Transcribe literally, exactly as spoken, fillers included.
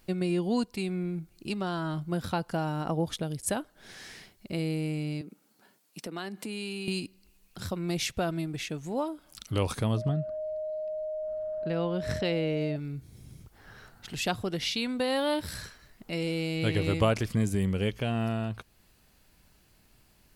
במהירות עם, עם המרחק הארוך של הריצה. התאמנתי חמש פעמים בשבוע. לאורך כמה זמן? לאורך שלושה חודשים בערך. רגע, ובאת לפני זה עם רקע...